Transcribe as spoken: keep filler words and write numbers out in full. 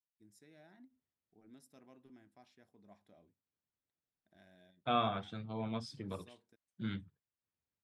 جنسية يعني. والمستر برضو ما ينفعش ياخد راحته قوي. آه اه عشان هو مصري برضه. بالظبط. امم